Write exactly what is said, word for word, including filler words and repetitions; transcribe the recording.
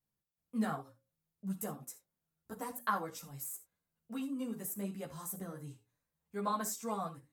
No, we don't. But that's our choice. We knew this may be a possibility. Your mom is strong,